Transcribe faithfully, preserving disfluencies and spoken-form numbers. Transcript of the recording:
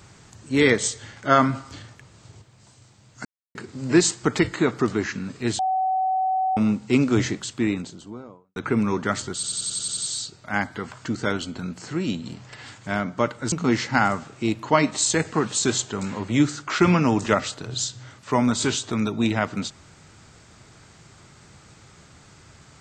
Yes. Um, this particular provision is from English experience as well, the Criminal Justice Act of two thousand three. Um, but as English have a quite separate system of youth criminal justice from the system that we have in